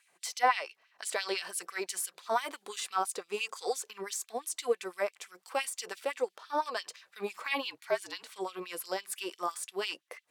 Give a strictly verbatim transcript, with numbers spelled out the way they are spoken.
Today, Australia has agreed to supply the Bushmaster vehicles in response to a direct request to the federal parliament from Ukrainian President Volodymyr Zelensky last week.